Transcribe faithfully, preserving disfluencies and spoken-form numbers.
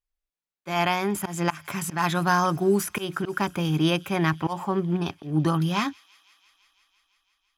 Terén sa zľahka zvažoval k úzkej kľukatej rieke na plochom dne údolia